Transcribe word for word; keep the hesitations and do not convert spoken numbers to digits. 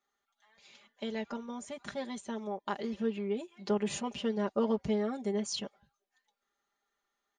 Elle a commencé très récemment à évoluer dans le championnat européen des nations.